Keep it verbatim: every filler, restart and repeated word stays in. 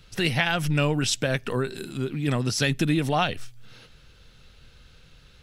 They have no respect or, you know, the sanctity of life.